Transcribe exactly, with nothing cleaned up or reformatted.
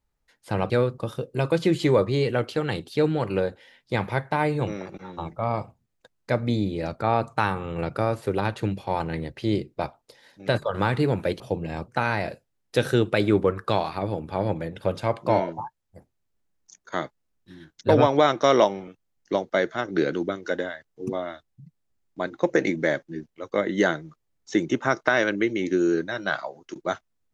สำหรับเที่ยวก็คือเราก็ชิวๆอ่ะพี่เราเที่ยวไหนเที่ยวหมดเลยอย่างภาคใต้ที่ผมไปอืมอืมมาก็กระบี่แล้วก็ตรังแล้วก็สุราษฎร์ชุมพรอะไรเงี้ยพี่แบบแต่ส่วนมากที่ผมไปผมแล้วใต้อะจะคือไปอยู่บนเกาะครับผมเพราะผมเป็นคนชอบเกาะอืมครับก็แล้วแบบว่างๆก็ลองลองไปภาคเหนือดูบ้างก็ได้เพราะว่ามันก็เป็นอีกแบบหนึ่งแล้วก็อีกอย่างสิ่งที่ภาคใต้มันไม่มีคือหน้าหนาวถูกปะ